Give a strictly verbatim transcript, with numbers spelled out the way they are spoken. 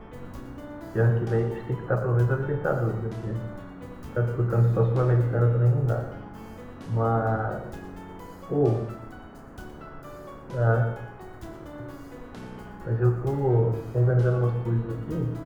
E ano que vem a gente tem que estar pelo menos a Libertadores, porque ficar disputando só Sul-Americana também não dá. Mas, pô, é, mas eu tô organizando umas coisas aqui.